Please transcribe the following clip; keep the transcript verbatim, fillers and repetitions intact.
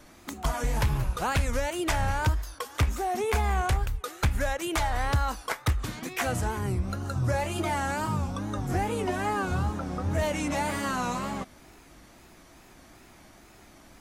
Are you ready now? Ready now? Ready now? Because I'm ready now. Ready now. Ready now.